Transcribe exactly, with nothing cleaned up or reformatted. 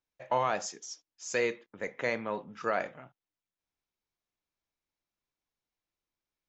oasis, said the camel-driver.